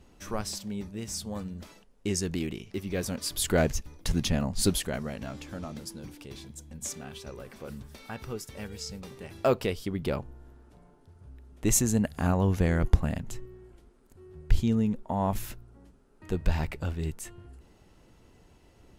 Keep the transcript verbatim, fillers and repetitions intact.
Trust me, this one is a beauty. If you guys aren't subscribed to the channel, subscribe right now, turn on those notifications, and smash that like button. I post every single day. Okay, here we go. This is an aloe vera plant. Peeling off the back of it.